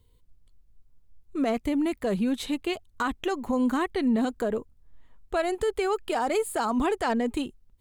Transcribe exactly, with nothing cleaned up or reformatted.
મેં તેમને કહ્યું છે કે આટલો ઘોંઘાટ ન કરો, પરંતુ તેઓ ક્યારેય સાંભળતા નથી.